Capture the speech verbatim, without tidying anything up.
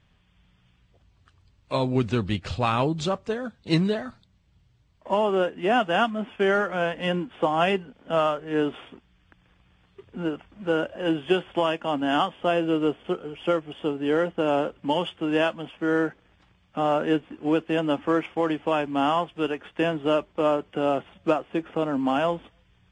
Uh, would there be clouds up there, in there? Oh, the yeah, the atmosphere uh, inside uh, is the the is just like on the outside of the sur- surface of the Earth. Uh, most of the atmosphere uh, is within the first forty-five miles, but extends up about uh, about six hundred miles.